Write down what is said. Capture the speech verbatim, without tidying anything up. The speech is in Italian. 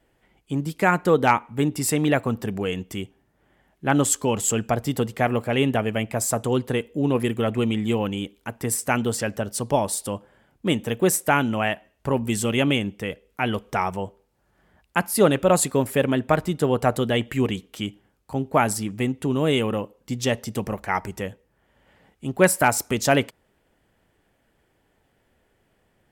indicato da ventiseimila contribuenti. L'anno scorso il partito di Carlo Calenda aveva incassato oltre uno virgola due milioni, attestandosi al terzo posto, mentre quest'anno è provvisoriamente all'ottavo. Azione però si conferma il partito votato dai più ricchi, con quasi ventuno euro di gettito pro capite. In questa speciale